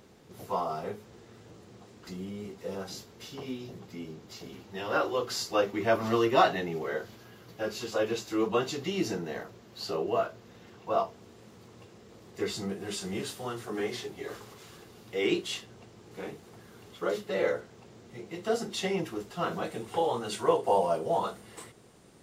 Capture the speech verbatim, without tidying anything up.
five d s p dt. Now that looks like we haven't really gotten anywhere. That's just, I just threw a bunch of d's in there. So what? Well, there's some, there's some useful information here. H, okay, it's right there. It doesn't change with time. I can pull on this rope all I want.